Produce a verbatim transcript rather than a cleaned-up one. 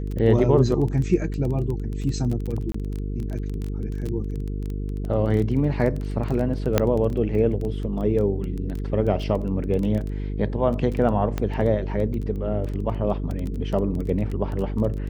هي دي و- وز- برضو. وكان في اكله برضه، وكان في سمك برضه، عاملين اكل وحاجات حلوه كده. اه هي دي من الحاجات الصراحة اللي أنا نفسي أجربها برضو، اللي هي الغوص في المية وإنك تتفرج على الشعب المرجانية. هي طبعا كده كده معروف الحاجة الحاجات دي بتبقى في البحر الأحمر، يعني الشعب المرجانية في البحر الأحمر.